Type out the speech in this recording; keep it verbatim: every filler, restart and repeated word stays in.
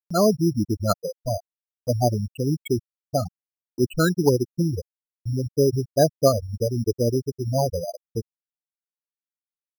Now Abuzi did not go far, but having changed his son, returned toward the kingdom, and employed his best guard in getting the brothers of Rinaldo out of prison.